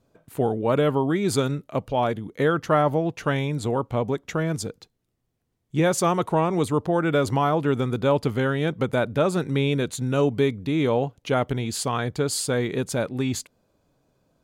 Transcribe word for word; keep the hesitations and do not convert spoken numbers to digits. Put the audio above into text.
for whatever reason, apply to air travel, trains, or public transit. Yes, Omicron was reported as milder than the Delta variant, but that doesn't mean it's no big deal. Japanese scientists say it's at least